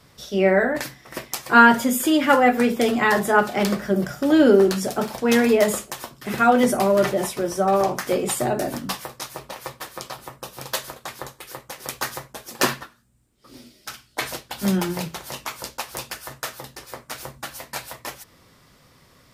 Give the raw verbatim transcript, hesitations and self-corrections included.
here uh, to see how everything adds up and concludes. Aquarius, how does all of this resolve? Day seven. Hmm.